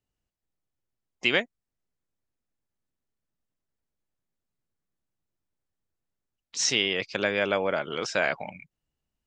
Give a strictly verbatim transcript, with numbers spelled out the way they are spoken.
Dime. Sí, es que la vida laboral, o sea, es un,